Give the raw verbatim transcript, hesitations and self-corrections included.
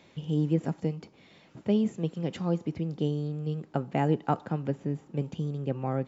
behaviors often face making a choice between gaining a valued outcome versus maintaining their moral